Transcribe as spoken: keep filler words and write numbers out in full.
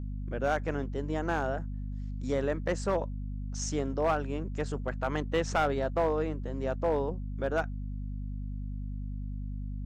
¿verdad? Que no entendía nada. Y él empezó siendo alguien que supuestamente sabía todo y entendía todo, ¿verdad?